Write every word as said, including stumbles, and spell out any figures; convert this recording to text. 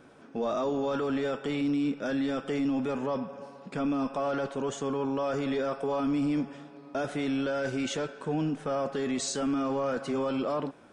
وأول اليقين اليقين بالرب، كما قالت رسل الله لأقوامهم: أفي الله شك فاطر السماوات والأرض